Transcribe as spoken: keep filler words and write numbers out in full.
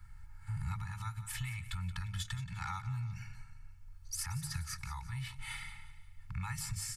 Aber er war gepflegt und an bestimmten Abenden, samstags glaube ich, meistens